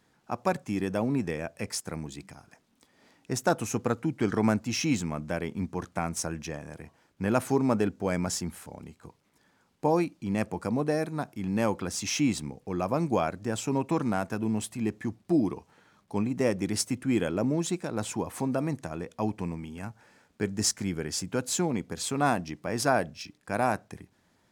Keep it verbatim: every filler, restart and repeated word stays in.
a partire da un'idea extramusicale. È stato soprattutto il romanticismo a dare importanza al genere, nella forma del poema sinfonico. Poi, in epoca moderna, il neoclassicismo o l'avanguardia sono tornate ad uno stile più puro, con l'idea di restituire alla musica la sua fondamentale autonomia per descrivere situazioni, personaggi, paesaggi, caratteri.